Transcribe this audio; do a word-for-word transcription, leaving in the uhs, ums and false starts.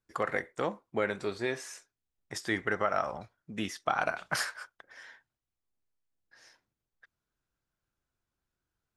Correcto. Bueno, entonces estoy preparado. Dispara.